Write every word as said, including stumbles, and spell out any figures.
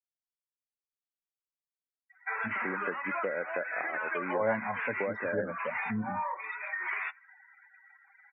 فهمتك. دي بقى شقة عربية هو يعني أعتقد واسعة.